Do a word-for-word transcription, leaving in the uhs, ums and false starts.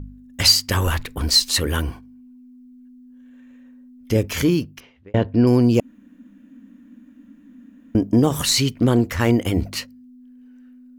Es dauert uns zu lang. Der Krieg währt nun ja, und noch sieht man kein End.